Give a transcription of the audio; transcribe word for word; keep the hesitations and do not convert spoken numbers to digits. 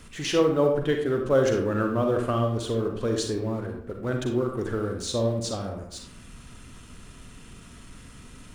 She showed no particular pleasure when her mother found the sort of place they wanted, but went to work with her in sullen silence.